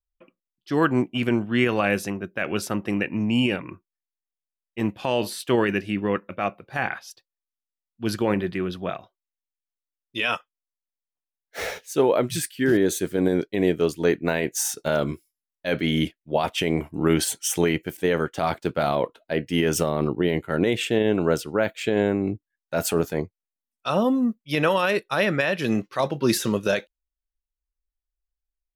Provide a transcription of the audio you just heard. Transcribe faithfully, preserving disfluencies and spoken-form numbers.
Jordan even realizing that that was something that Neum, in Paul's story that he wrote about the past, was going to do as well. Yeah. So I'm just curious if in any of those late nights, um, Ebby watching Roose sleep, if they ever talked about ideas on reincarnation, resurrection, that sort of thing. Um, you know, I, I imagine probably some of that.